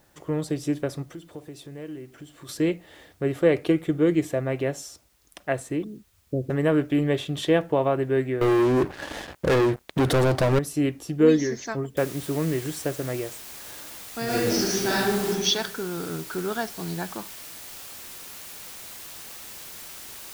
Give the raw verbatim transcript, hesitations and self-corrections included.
je commence à l'utiliser de façon plus professionnelle et plus poussée, bah, des fois il y a quelques bugs et ça m'agace assez. Donc, ça m'énerve de payer une machine chère pour avoir des bugs euh, euh, de temps en temps, même si les petits bugs oui, qui font juste perdre une seconde, mais juste ça, ça m'agace. Ouais, ouais, c'est beaucoup plus cher que, que le reste, on est d'accord.